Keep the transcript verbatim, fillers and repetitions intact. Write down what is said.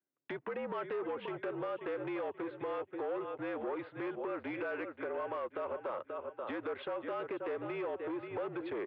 ટિપ્પણી માટે વોશિંગ્ટનમાં તેમની ઓફિસમાં કોલ્સને વોઇસમેલ પર રીડાયરેક્ટ કરવામાં આવતા હતા, જે દર્શાવતા કે તેમની ઓફિસ બંધ છે.